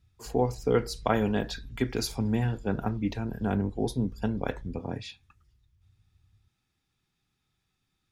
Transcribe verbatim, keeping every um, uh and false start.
Four Thirds Bayonet gibt es von mehreren Anbietern in einem großen Brennweitenbereich.